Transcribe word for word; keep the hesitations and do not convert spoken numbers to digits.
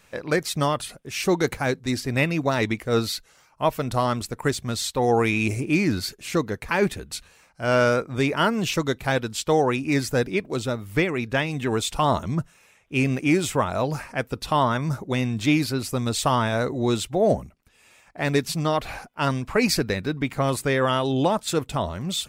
let's not sugarcoat this in any way, because oftentimes the Christmas story is sugar-coated. Uh, the unsugar-coated story is that it was a very dangerous time in Israel at the time when Jesus the Messiah was born. And it's not unprecedented, because there are lots of times